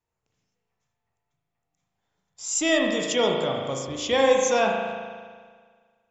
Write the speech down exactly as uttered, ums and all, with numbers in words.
всем девчонкам посвящается